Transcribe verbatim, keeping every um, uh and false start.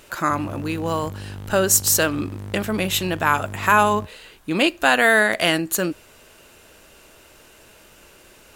com. We will post some information about how you make butter and some